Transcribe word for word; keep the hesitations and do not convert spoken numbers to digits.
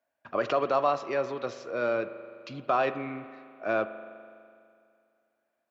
Aber ich glaube, da war es eher so, dass äh, die beiden äh,